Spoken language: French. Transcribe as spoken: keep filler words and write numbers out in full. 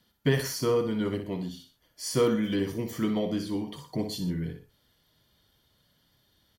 Personne ne répondit, seuls les ronflements des autres continuaient.